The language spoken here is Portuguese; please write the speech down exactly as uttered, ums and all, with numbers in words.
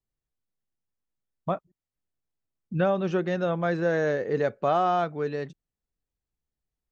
Mas- não, não joguei ainda não, mas é, ele é pago, ele é... de-